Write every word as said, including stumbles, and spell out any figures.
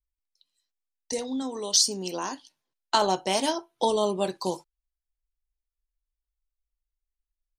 Té una olor similar a la pera o l'albercoc.